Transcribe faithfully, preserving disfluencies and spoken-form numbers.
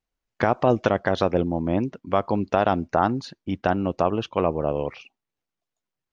Cap altra casa del moment va comptar amb tants i tan notables col·laboradors.